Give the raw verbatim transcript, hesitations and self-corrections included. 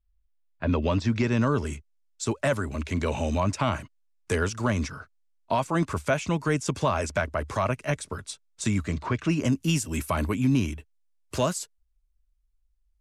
And the ones who get in early so everyone can go home on time. There's Grainger, offering professional-grade supplies backed by product experts so you can quickly and easily find what you need. Plus,